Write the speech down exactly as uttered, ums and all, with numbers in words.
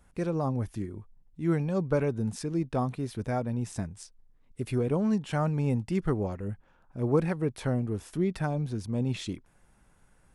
Get along with you. You are no better than silly donkeys without any sense. If you had only drowned me in deeper water, I would have returned with three times as many sheep."